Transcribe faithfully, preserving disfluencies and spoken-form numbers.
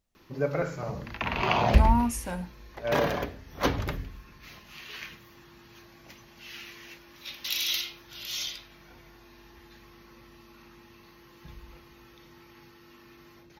de depressão. Nossa. É.